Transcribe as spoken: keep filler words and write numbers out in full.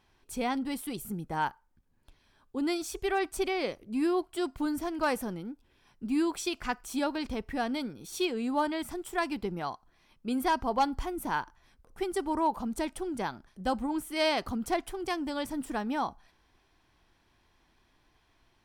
제한될 수 있습니다. 오는 십일월 칠일 뉴욕주 본선거에서는 뉴욕시 각 지역을 대표하는 시의원을 선출하게 되며 민사법원 판사, 퀸즈보로 검찰총장, 더 브롱스의 검찰총장 등을 선출하며